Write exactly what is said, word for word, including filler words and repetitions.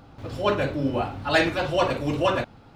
ก็โทษแต่กูอะอะไรมึงก็โทษแต่กูโทษแต่